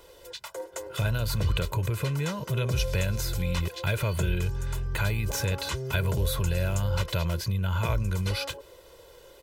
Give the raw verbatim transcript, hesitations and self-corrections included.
Rainer ist ein guter Kumpel von mir und er mischt Bands wie Alpha Will, K I Z, Alvaro Soler, hat damals Nina Hagen gemischt.